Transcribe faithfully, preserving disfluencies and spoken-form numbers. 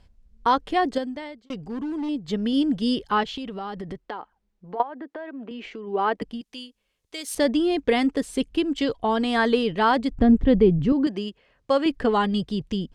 आखेआ जंदा ऐ जे गुरु ने जमीन गी आशीर्वाद दित्ता, बौद्ध धर्म दी शुरुआत कीती ते सदियें परैंत्त सिक्किम च औने आह्‌ले राजतंत्र दे जुग दी भविक्खवाणी कीती।